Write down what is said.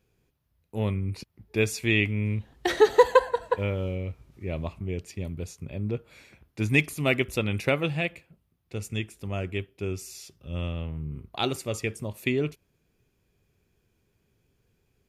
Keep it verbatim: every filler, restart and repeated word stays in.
Und deswegen äh, ja, machen wir jetzt hier am besten Ende. Das nächste Mal gibt es dann den Travel Hack. Das nächste Mal gibt es ähm, alles, was jetzt noch fehlt.